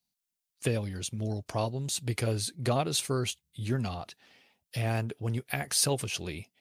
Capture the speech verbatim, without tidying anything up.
failures, moral problems, because God is first, you're not. And when you act selfishly,